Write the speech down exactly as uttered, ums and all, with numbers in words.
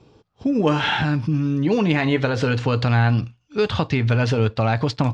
Hú, jó néhány évvel ezelőtt volt, talán öt-hat évvel ezelőtt találkoztam,